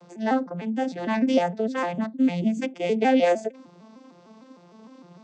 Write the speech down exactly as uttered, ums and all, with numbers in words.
La documentación al día, tú sabes, no me dijiste que ya había